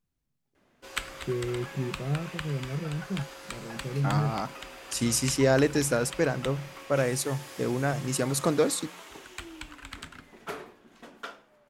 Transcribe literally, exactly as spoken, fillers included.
Que, que para, para jugar la revancha, la revancha de los Ah, sí, sí, sí, Ale, te estaba esperando para eso. De una, iniciamos con dos.